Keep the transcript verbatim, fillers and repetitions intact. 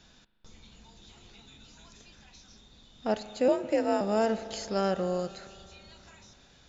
артем пивоваров кислород